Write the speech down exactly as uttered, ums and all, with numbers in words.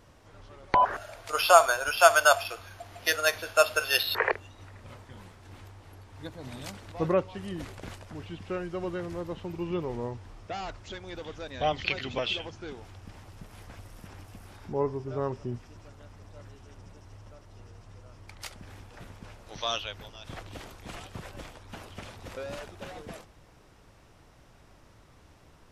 Ruszamy, ruszamy naprzód. Kierunek trzysta czterdzieści. Dobra, Cigi, musisz przejąć dowodzenie nad naszą drużyną, no. Tak, przejmuję dowodzenie. Zamki grubasie. Bardzo ty zamki. Uważaj, bo na nie. E, tutaj